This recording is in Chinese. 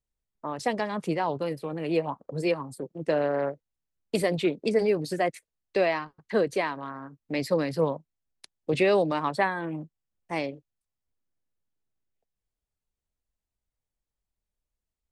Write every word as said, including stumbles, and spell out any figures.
哦、呃，像刚刚提到我跟你说那个叶黄不是叶黄素，那个益生菌，益生菌不是在对啊特价吗？没错没错，我觉得我们好像哎